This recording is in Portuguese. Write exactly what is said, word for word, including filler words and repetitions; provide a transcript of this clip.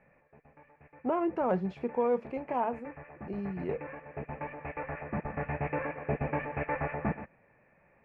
Não, então, a gente ficou, eu fiquei em casa e